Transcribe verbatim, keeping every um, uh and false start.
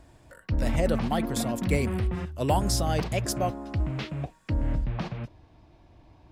the head of Microsoft Gaming, alongside Xbox